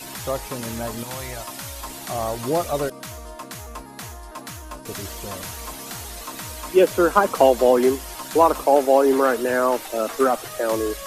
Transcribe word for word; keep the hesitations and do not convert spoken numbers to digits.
construction in Magnolia. Uh, what other city stream? Yes, sir. High call volume. A lot of call volume right now uh, throughout the county.